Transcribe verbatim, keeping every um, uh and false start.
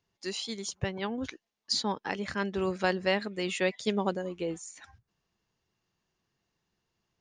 Deux fils espagnols sont Alejandro Valverde et Joaquim Rodríguez.